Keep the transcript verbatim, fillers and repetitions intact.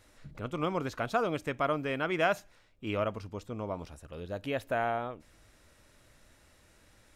que nosotros no hemos descansado en este parón de Navidad y ahora, por supuesto, no vamos a hacerlo. Desde aquí hasta